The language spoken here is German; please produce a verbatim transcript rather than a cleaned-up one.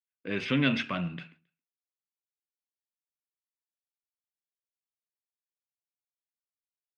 Äh, ist schon ganz spannend.